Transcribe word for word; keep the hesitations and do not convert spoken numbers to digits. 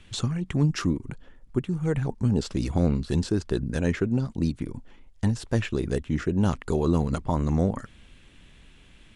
Sorry to intrude, but you heard how earnestly Holmes insisted that I should not leave you, and especially that you should not go alone upon the moor.